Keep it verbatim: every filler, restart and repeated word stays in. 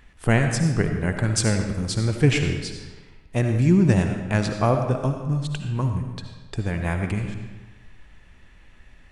France and Britain are concerned with us in the fisheries, and view them as of the utmost moment to their navigation.